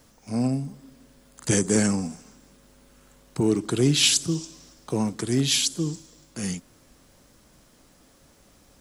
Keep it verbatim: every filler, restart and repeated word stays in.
Um dedão. Por Cristo, com Cristo, em